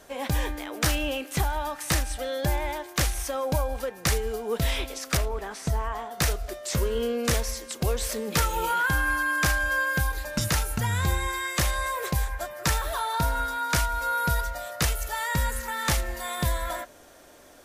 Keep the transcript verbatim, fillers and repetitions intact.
Now we ain't talked since we left, it's so overdue. It's cold outside, but between us it's worse than here.